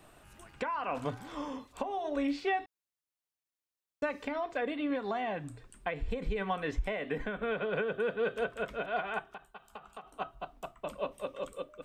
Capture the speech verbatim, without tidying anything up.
Got him! Holy shit! Does that count? I didn't even land. I hit him on his head.